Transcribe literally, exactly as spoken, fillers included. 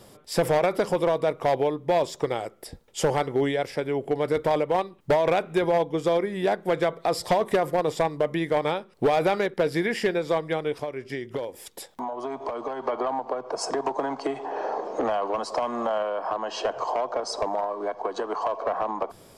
سفارت خود را در کابل باز کند. سخنگوی ارشد حکومت طالبان با رد واگذاری یک وجب از خاک افغانستان به بیگانه و عدم پذیرش نظامیان خارجی گفت. موضوع پایگاه بگرام ما باید تصریح بکنیم که افغانستان همش یک خاک است و ما یک وجب خاک را هم